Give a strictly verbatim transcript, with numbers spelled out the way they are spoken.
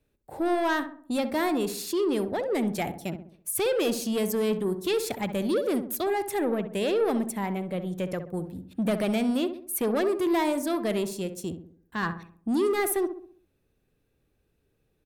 kowa ya gane shi ne wannan jakin. Sai mai shi ya zo ya doke shi a dalilin tsoratarwar da ya yi wa mutanen gari da dabbobi. Daga nan ne sai wani dila ya zo gare shi ya ce, a ni na san